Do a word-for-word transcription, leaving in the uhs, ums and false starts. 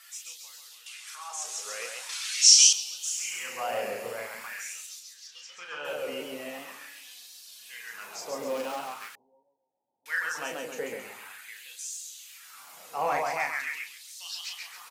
Crosses, right? So let's see if I correct myself. Let's put a V in. Storm going on. Where does my trigger? Oh, I can't.